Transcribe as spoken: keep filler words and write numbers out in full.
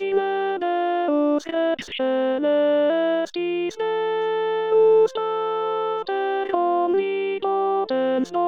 Deus celestis Deus Pater omnipotens